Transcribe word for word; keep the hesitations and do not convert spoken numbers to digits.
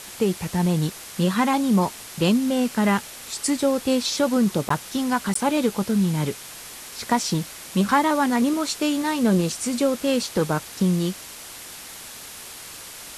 っていたために、三原にも連盟から出場停止処分と罰金が課されることになる。しかし、三原は何もしていないのに出場停止と罰金に。